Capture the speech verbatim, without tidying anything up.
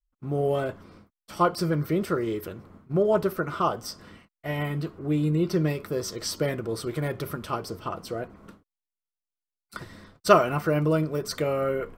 more types of inventory even, more different H U Ds. And we need to make this expandable so we can add different types of H U Ds, right? So, enough rambling, let's go